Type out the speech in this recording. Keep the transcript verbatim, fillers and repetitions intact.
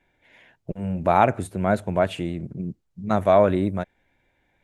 com barcos e tudo mais, combate naval ali,